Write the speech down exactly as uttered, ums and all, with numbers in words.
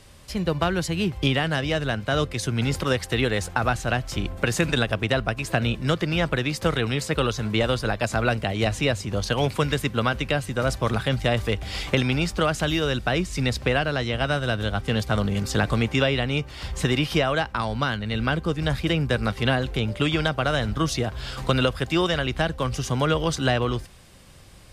Washington, Pablo Seguí. Irán había adelantado que su ministro de Exteriores, Abbas Araghchi, presente en la capital pakistaní, no tenía previsto reunirse con los enviados de la Casa Blanca, y así ha sido, según fuentes diplomáticas citadas por la agencia A F. El ministro ha salido del país sin esperar a la llegada de la delegación estadounidense. La comitiva iraní se dirige ahora a Omán, en el marco de una gira internacional que incluye una parada en Rusia, con el objetivo de analizar con sus homólogos la evolución